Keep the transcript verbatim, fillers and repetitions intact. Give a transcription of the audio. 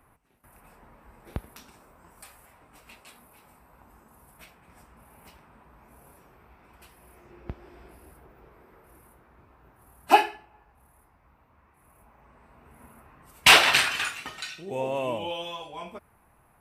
와.